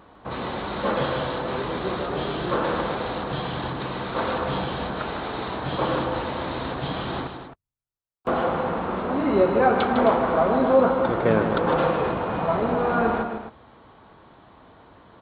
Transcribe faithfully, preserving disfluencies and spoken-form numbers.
也不要出了，老公说的。OK 了。